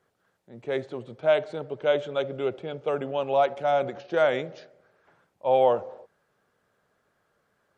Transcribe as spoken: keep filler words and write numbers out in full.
In case there was a tax implication, they could do a ten thirty-one like-kind exchange, or